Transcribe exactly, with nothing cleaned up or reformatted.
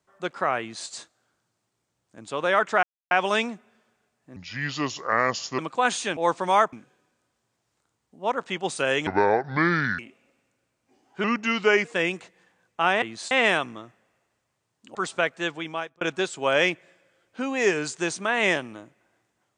the Christ. And so they are tra traveling. And Jesus asked them a question, or from our, what are people saying about me? Who do they think I am? Perspective, we might put it this way: who is this man?